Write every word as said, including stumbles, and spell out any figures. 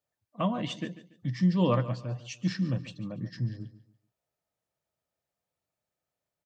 Ama, işte, üçüncü olarak mesela hiç düşünmemiştim ben üçüncüyü.